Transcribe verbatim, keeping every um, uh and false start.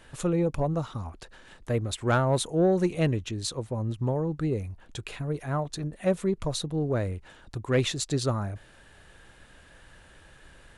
fully upon the heart, they must rouse all the energies of one's moral being to carry out in every possible way the gracious desire.